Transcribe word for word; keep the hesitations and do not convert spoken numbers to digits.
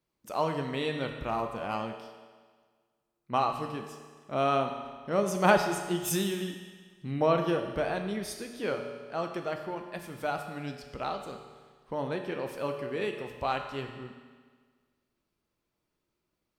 het algemener praten eigenlijk. Maar fuck it. Uh, jongens en meisjes, ik zie jullie morgen bij een nieuw stukje. Elke dag gewoon even vijf minuten praten. Gewoon lekker, of elke week, of een paar keer